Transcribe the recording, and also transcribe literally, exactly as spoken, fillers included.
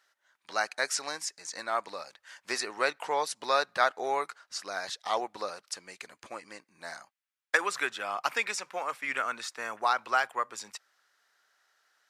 Black excellence is in our blood. Visit redcrossblood.org slash ourblood to make an appointment now. Hey, what's good, y'all? I think it's important for you to understand why black representation